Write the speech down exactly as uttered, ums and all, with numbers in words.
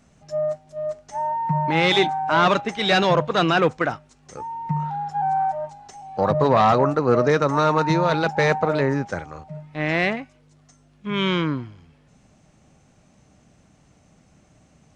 മേലിൽ ആവർത്തിക്കില്ല എന്ന് ഉറപ്പ് തന്നാൽ ഒപ്പിടാം. ഉറപ്പ് വാഗൊണ്ട് വെറുതെ തന്നാ മതിയോ അല്ല പേപ്പറിൽ എഴുതി തരണോ? ഏ